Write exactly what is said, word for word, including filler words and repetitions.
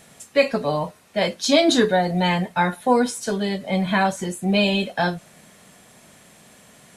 Despicable that gingerbread men are forced to live in houses made of